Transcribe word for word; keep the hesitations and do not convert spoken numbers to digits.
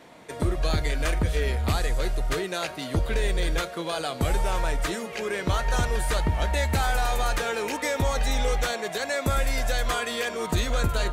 દુર્ભાગે નર્ક એ હારે હોય તો કોઈ નાથી ઉકળે નહીં નખવાલા મળદામાં જીવ પૂરે માતાનું સત હટે કાળા વાદળ ઉગે મોજી લોદન જને મળી જાય માડી એનું જીવન થાય